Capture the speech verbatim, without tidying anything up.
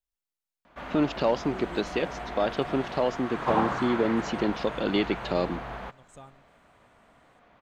fünftausend gibt es jetzt. Weitere fünftausend bekommen Sie, wenn Sie den Job erledigt haben. Noch sagen.